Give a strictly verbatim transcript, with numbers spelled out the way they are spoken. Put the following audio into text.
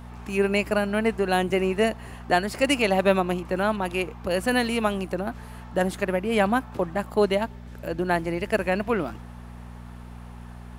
තීරණය කරන්න ඕනේ දුලාංජනීද ධනුෂ්කද කියලා. හැබැයි මම හිතනවා මගේ පර්සනලි මම හිතනවා ධනුෂ්කට වැඩිය යමක් පොඩ්ඩක් හෝ දෙයක් දුලාංජනීට කරගන්න පුළුවන්.